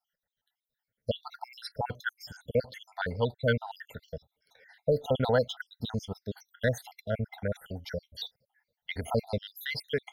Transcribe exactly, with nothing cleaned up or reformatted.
This podcast is brought to you by Hilltown Electrical. Hilltown Electrical deals with both domestic and commercial jobs. You can find them on Facebook